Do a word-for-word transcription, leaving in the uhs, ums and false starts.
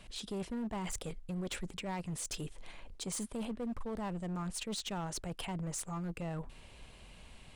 She gave him a basket in which were the dragon's teeth, just as they had been pulled out of the monster's jaws by Cadmus long ago.